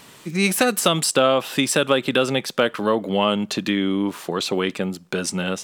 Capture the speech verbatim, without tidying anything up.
He said some stuff. He said, like, he doesn't expect Rogue One to do Force Awakens business.